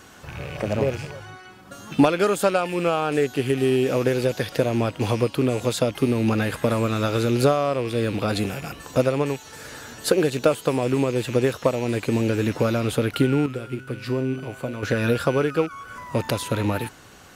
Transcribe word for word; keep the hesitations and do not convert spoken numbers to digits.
ملګرو سلامونه نیکې هیلې او ډېر زیات احترامات محبتونه او خصاتونه ومنئ خپرونه د غزلزار او زه یم غازي نادان. قدرمنو څنګه چې تاسو ته معلومه ده چې په دې خپرونه کې موږ د لیکوالانو سره کینو د هغوی په ژوند او فن او شاعرۍ خبرې کوو او تاسو سره معرفي